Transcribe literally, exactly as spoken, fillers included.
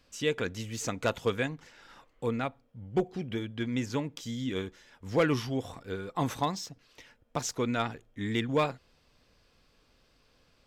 siècle, dix-huit cent quatre-vingts, on a beaucoup de, de maisons qui euh, voient le jour euh, en France parce qu'on a les lois